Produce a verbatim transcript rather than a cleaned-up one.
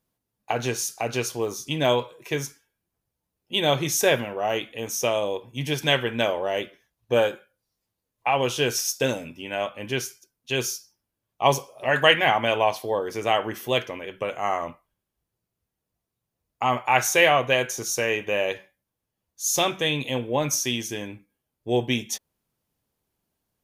I just, I just was, you know, because, you know, he's seven, right? And so you just never know, right? But I was just stunned, you know, and just, just, I was, right, right now I'm at a loss for words as I reflect on it. But um, I, I say all that to say that something in one season will be